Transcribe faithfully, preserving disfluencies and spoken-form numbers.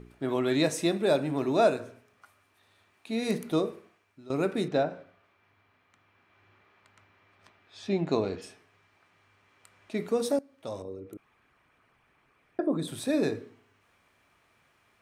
me volvería siempre al mismo lugar. Que esto lo repita cinco veces. ¿Qué cosa? Todo el programa. ¿Sabes por qué sucede?